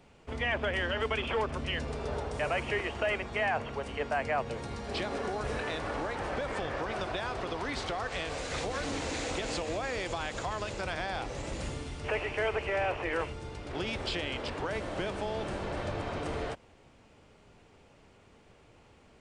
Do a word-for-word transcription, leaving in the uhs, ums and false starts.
Gas right here. Everybody short from here. Yeah, make sure you're saving gas when you get back out there. Jeff Gordon and Greg Biffle bring them down for the restart, and Gordon gets away by a car length and a half. Taking care of the gas here. Lead change. Greg Biffle